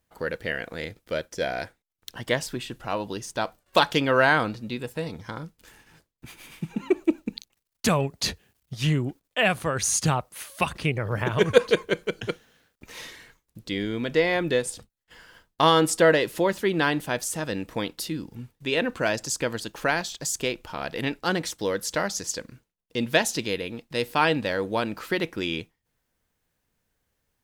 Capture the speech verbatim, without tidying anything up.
awkward, apparently. But uh, I guess we should probably stop fucking around and do the thing, huh? Don't you ever stop fucking around. Do my damnedest. On Stardate four three nine five seven point two, the Enterprise discovers a crashed escape pod in an unexplored star system. Investigating, they find there one critically